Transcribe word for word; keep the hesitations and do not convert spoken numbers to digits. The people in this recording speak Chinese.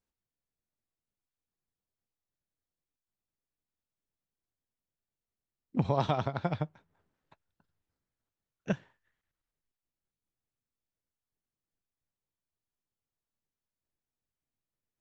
哇，